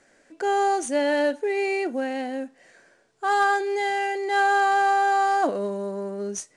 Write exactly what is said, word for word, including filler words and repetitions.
goes everywhere on their nose.